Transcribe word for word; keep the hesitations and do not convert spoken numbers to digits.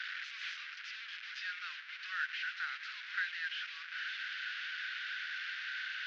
监护间的五对直达特快列车。